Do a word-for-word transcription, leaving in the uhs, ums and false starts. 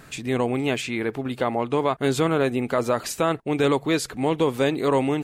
și din România și Republica Moldova în zonele din Kazahstan, unde locuiesc moldoveni, români